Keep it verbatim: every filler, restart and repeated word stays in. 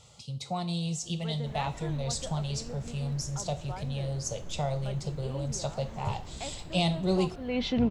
team twenties. Even in the bathroom, there's twenties perfumes and stuff you can use, like Charlie and Taboo and stuff like that. And really